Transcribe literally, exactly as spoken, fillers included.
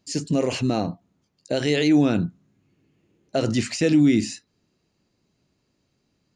ستنا الرحمة أغي عيوان أغدي في كتالويث